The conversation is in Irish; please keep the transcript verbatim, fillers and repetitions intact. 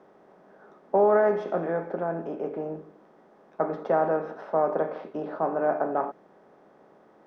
Óráid an Uachtaráin í Uiginn agus dealamh Phádraig í Chonradh a Lough.